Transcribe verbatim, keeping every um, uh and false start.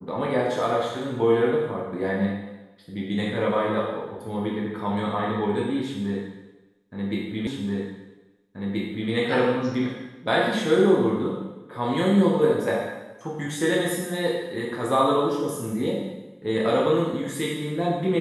Ama gerçi araçların boyları da farklı. Yani işte bir binek arabayla o- otomobille bir kamyon aynı boyda değil şimdi. Hani bir, bir şimdi hani bir, bir binek arabanın bir belki şöyle olurdu. Kamyon yolları mesela çok yükselemesin ve e, kazalar oluşmasın diye e, arabanın yüksekliğinden bir